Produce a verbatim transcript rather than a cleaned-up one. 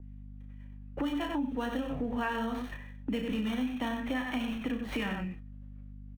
Cuenta con cuatro juzgados de primera instancia e instrucción,